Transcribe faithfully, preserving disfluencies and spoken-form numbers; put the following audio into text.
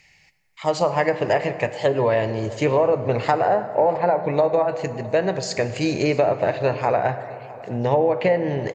حصل حاجة في الآخر كانت حلوة يعني، في غرض من الحلقة. اه الحلقة كلها ضاعت في الدبانة، بس كان في إيه بقى في آخر الحلقة؟ إن هو كان